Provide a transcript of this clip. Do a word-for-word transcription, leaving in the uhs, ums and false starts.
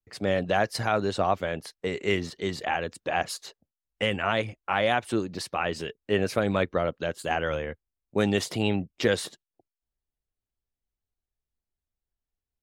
man. That's how this offense is is at its best. And I I absolutely despise it. And it's funny Mike brought up that stat earlier. When this team just